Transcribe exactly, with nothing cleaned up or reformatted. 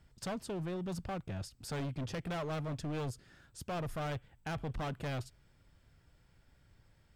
It's also available as a podcast, so you can check it out live on Two Wheels, Spotify, Apple Podcasts.